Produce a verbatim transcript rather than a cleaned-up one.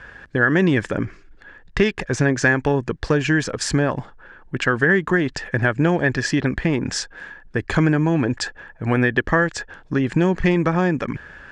There are many of them. Take as an example the pleasures of smell, which are very great and have no antecedent pains. They come in a moment, and when they depart, leave no pain behind them.